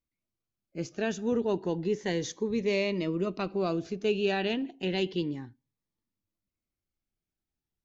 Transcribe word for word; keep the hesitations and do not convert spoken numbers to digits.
Estrasburgoko Giza Eskubideen Europako Auzitegiaren eraikina.